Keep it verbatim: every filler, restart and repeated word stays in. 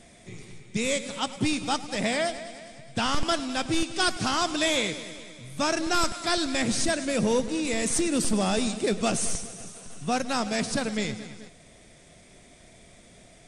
देख अब भी वक्त है, दामन नबी का थाम ले, वरना कल महशर में होगी ऐसी रुसवाई के बस, वरना महशर में